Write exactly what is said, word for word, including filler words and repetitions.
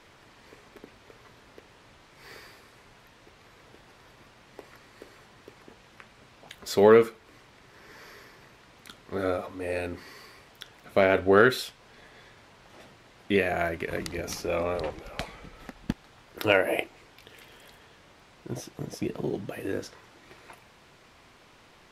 Sort of. Oh man, if I had worse, yeah, I, I guess so. I don't know. All right, let's let's get a little bite of this.